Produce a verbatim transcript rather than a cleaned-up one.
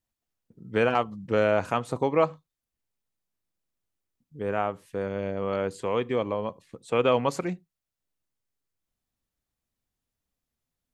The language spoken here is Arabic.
بيلعب آه، خمسة كبرى. بيلعب في آه، سعودي ولا في- سعودي أو مصري؟